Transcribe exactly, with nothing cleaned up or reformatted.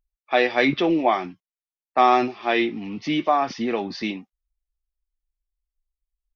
係喺中環，但係唔知巴士路線